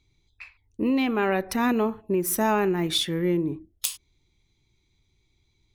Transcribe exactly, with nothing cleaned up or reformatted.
Nne mara tano ni sawa na ishirini.